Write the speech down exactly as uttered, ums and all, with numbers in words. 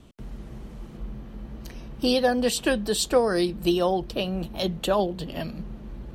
He had understood the story the old king had told him.